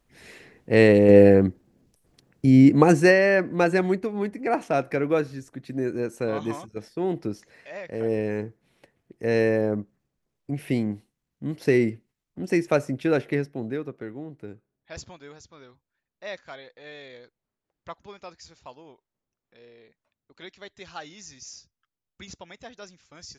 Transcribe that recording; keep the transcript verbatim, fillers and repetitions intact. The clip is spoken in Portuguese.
É, e, mas é, mas é muito, muito engraçado, cara. Eu gosto de discutir ne- nessa, Aham. desses assuntos. É, cara. É, enfim, não sei. Não sei se faz sentido, acho que respondeu a tua pergunta. Respondeu, respondeu. É, cara, é, para complementar o que você falou, é, eu creio que vai ter raízes, principalmente as das infâncias,